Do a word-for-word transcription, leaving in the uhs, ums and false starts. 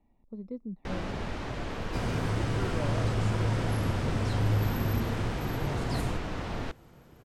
But it didn't hurt.